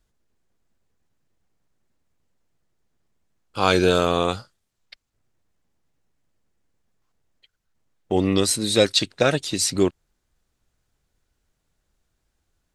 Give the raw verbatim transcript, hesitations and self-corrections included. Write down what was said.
Hayda. Onu nasıl düzeltecekler ki sigorta?